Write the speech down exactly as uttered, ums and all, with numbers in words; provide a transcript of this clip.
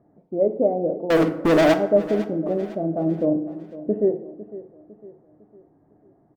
学前有过一次了，然后在申请工签当中，就是就是就是就是